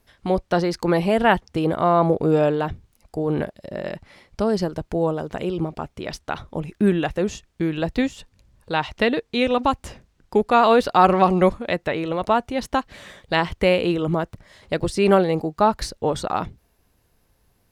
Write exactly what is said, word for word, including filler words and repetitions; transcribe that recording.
Mutta siis kun me herättiin aamuyöllä, kun ö, toiselta puolelta ilmapatjasta oli yllätys, yllätys, lähtelyilmat. Kuka olisi arvannut, että ilmapatjasta lähtee ilmat. Ja kun siinä oli niin kuin kaksi osaa.